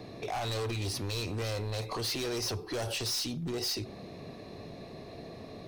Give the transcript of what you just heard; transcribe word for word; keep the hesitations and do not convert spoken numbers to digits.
aneurismi venne così reso più accessibile e sicuro.